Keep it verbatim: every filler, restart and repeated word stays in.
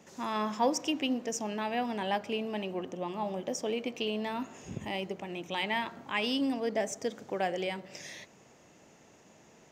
House கீப்பிங்கிட்ட சொன்னாவே அவங்க நல்லா க்ளீன் பண்ணி கொடுத்துருவாங்க. அவங்கள்ட்ட சொல்லிவிட்டு க்ளீனாக இது பண்ணிக்கலாம். ஏன்னா ஐங்கும்போது டஸ்ட் இருக்கக்கூடாது இல்லையா.